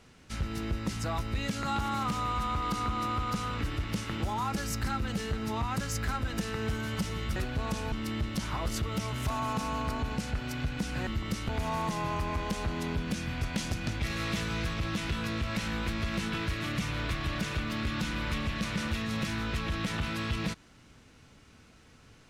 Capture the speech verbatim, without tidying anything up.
Don't be long. Water's coming in, water's coming in. House will fall.